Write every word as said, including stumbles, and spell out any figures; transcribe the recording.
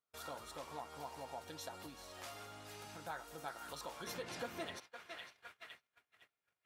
Let's go, let's go, come on, come on, come on, come on, finish that, please. Put it back up, put it back up, let's go. Good finish, good finish.